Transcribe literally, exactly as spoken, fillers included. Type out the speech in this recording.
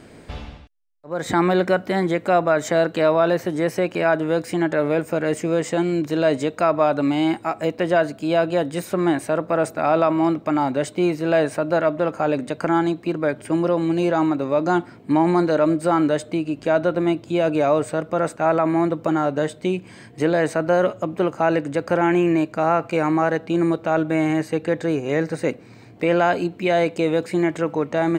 खबर शामिल करते हैं जैकाबाद शहर के हवाले से, जैसे कि आज वैक्सीनेटर वेलफेयर एसोसिएशन ज़िला जैकाबाद में एहतजाज किया गया, जिसमें सरपरस्त आला मोहम्मद पनाह दश्ती, ज़िला सदर अब्दुल खालिक जखरानी, पीर भाई सुमरो, मुनीर अहमद वगन, मोहम्मद रमज़ान दश्ती की क़यादत में किया गया। और सरपरस्त आला मोहम्मद पनाह दश्ती, ज़िला सदर अब्दुल खालिक जखरानी ने कहा कि हमारे तीन मुतालबे हैं। सेक्रेटरी हेल्थ से पहला ई पी आई के वैक्सीनेटर को टाइम